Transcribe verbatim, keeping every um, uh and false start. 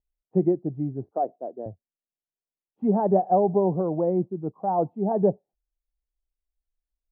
to get to Jesus Christ that day. She had to elbow her way through the crowd. She had to